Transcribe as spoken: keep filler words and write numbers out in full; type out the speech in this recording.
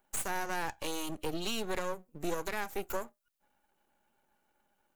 basada en el libro biográfico